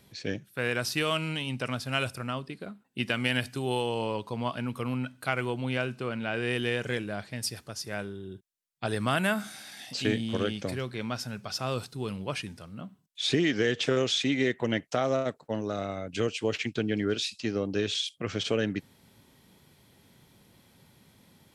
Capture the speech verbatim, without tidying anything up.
Sí. Federación Internacional Astronáutica, y también estuvo como en, con un cargo muy alto en la D L R, la Agencia Espacial Alemana. Sí, y correcto. Creo que más en el pasado estuvo en Washington, ¿no? Sí, de hecho sigue conectada con la George Washington University, donde es profesora invitada.